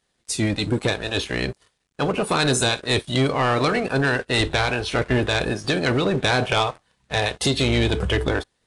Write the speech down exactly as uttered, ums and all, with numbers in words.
to the bootcamp industry. And what you'll find is that if you are learning under a bad instructor that is doing a really bad job at teaching you the particular